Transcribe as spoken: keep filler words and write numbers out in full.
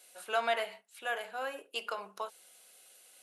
Flores, flores hoy y compost